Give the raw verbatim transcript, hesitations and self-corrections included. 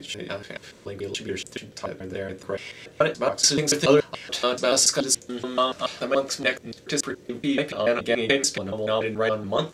like should type there but box things with other about Scottish amongst neck just pretty and again games one in right on month